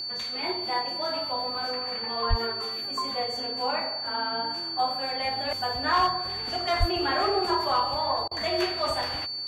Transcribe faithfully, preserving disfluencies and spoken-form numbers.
Dati po, di po ako marunong gumawa ng incidents report, uh, offer letter. But now, look at me, marunong na po ako. Thank you po sa